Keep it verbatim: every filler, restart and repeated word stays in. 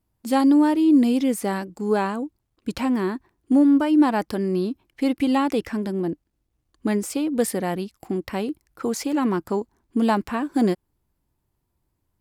जानुवारि नैरोजा गुआव बिथाङा मुम्बाइ माराथननि फिरफिला दैखांदोंमोन, मोनसे बोसोरारि खुंथाइ खौसे लामाखौ मुलाम्फा होनो।